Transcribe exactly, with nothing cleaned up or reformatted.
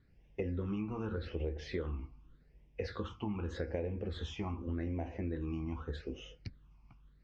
El domingo de Resurrección es costumbre sacar en procesión una imagen del Niño Jesús.